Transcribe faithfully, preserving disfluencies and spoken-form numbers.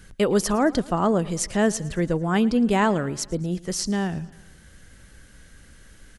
It was hard to follow his cousin through the winding galleries beneath the snow.